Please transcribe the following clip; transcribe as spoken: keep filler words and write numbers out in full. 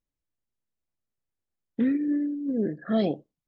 うーん、はい。